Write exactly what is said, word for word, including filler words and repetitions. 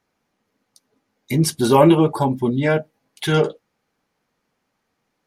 Insbesondere komponierte